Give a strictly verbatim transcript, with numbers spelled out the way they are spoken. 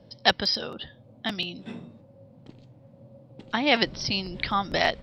episode. I mean, I haven't seen combat